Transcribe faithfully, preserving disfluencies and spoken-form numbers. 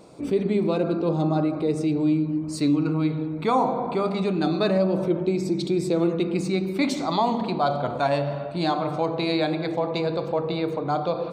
फिर भी वर्ब तो हमारी कैसी हुई, सिंगुलर हुई। क्यों? क्योंकि जो नंबर है वो फिफ्टी, सिक्सटी, सेवेंटी किसी एक फिक्स्ड अमाउंट की बात करता है कि यहाँ पर फोर्टी है यानी कि फोर्टी है तो फोर्टी है, ना तो